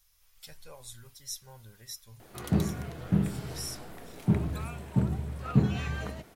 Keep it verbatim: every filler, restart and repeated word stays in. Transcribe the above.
quatorze lotissement de l'Eston, zéro neuf, cent Belleville